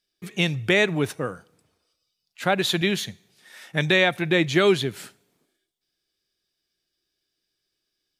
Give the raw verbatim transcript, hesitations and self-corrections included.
in bed with her, tried to seduce him. And day after day, Joseph